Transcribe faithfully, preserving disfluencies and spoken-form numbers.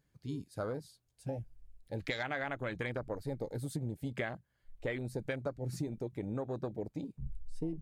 ti, ¿sabes? Sí. El que gana, gana con el treinta por ciento. Eso significa que hay un setenta por ciento que no votó por ti. Sí,